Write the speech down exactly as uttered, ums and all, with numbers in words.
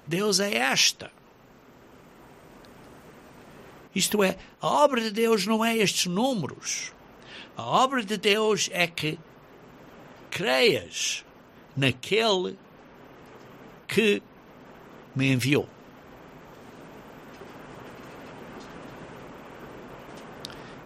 Deus é esta. Isto é, a obra de Deus não é estes números. A obra de Deus é que creias naquele que me enviou.